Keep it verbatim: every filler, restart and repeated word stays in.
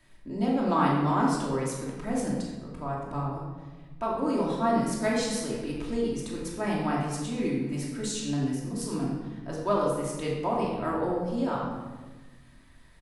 "Never mind my stories for the present," replied the barber, "but will your Highness graciously be pleased to explain why this Jew, this Christian and this Mussulman, as well as this dead body, are all here?"